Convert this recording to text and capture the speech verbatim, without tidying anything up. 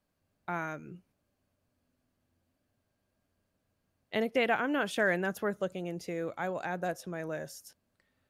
Um, Anecdata, I'm not sure, and that's worth looking into. I will add that to my list.